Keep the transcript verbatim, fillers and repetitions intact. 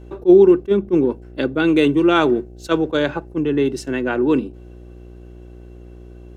ko wuro tentugo e bange njulaagu sabu ko e hakkunde leydi Sénégal woni